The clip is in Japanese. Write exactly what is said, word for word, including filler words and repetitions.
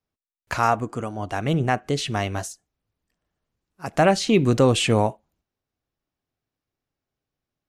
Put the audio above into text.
皮袋もダメになってしまいます。新しいブドウ酒を